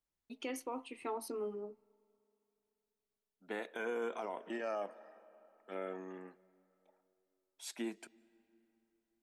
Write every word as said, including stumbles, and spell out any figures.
Quel sport tu fais en ce moment? Ben, euh, alors, il y a euh, ce qui est